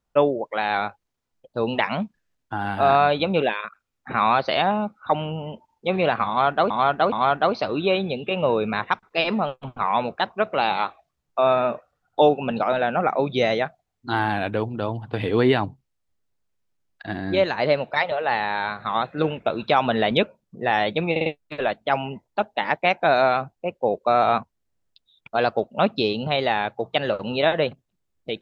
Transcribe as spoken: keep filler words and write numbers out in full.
lưu hoặc là thượng đẳng. À, Ờ, giống như là họ sẽ không, giống như là họ đối họ đối họ đối xử với những cái người mà thấp kém hơn họ một cách rất là ờ, ô mình gọi là nó là ô về á. à đúng đúng, tôi hiểu ý không. À, Với lại thêm một cái nữa là họ luôn tự cho mình là nhất, là giống như là trong tất cả các ờ, cái cuộc ờ, gọi là cuộc nói chuyện hay là cuộc tranh luận gì đó đi, thì